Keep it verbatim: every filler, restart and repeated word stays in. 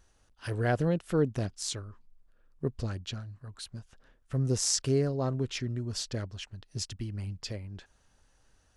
I rather inferred that, sir, replied John Rokesmith, from the scale on which your new establishment is to be maintained.